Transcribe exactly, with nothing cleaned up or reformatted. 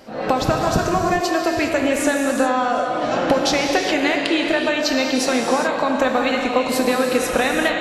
Pa šta znam, šta ti mogu reći na to pitanje, sam da početak je neki i treba ići nekim svojim korakom, treba vidjeti koliko su djevojke spremne.